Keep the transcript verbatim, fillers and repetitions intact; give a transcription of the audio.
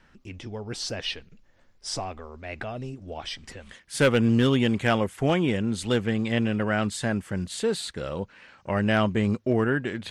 into a recession. Sagar Meghani, Washington. Seven million Californians living in and around San Francisco are now being ordered